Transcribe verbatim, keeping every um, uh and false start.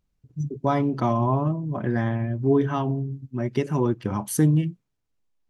Của anh có gọi là vui không mấy cái thời kiểu học sinh ấy?